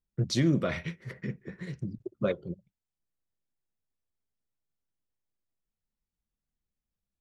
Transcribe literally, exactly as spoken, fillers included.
じゅうばい。じゅうばいかな。